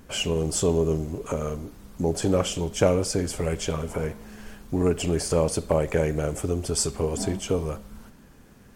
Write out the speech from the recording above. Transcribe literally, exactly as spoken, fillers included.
And some of them um, multinational charities for H I V were originally started by gay men for them to support each other.